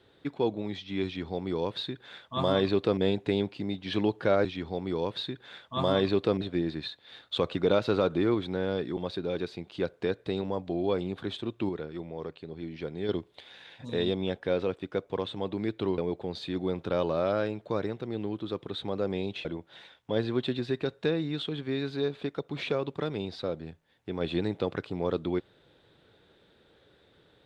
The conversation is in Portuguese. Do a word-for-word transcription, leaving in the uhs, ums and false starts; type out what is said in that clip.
Fico alguns dias de home office, mas Aham, eu também tenho que me deslocar de home office, mas aham. eu também às vezes. Só que graças a Deus, né, eu uma cidade assim que até tem uma boa infraestrutura. Eu moro aqui no Rio de Janeiro, eh, e a Sim. minha casa ela fica próxima do metrô, então eu consigo entrar lá em quarenta minutos aproximadamente. Mas eu vou te dizer que até isso às vezes é, fica puxado para mim, sabe? Imagina então para quem mora duas